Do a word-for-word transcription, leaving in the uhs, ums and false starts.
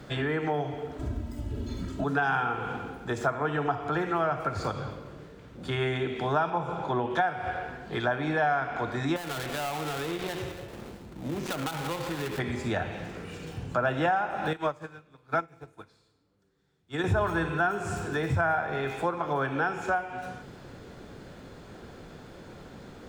Llevemos un desarrollo más pleno a las personas, que podamos colocar en la vida cotidiana de cada una de ellas muchas más dosis de felicidad. Para allá debemos hacer los grandes esfuerzos. Y en esa ordenanza, de esa eh, forma de gobernanza,